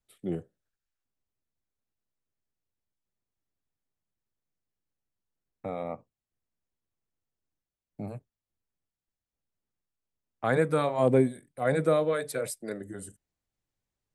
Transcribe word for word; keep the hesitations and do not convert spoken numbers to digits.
Tutmuyor. Ha. Hı hı. Aynı davada aynı dava içerisinde mi gözük?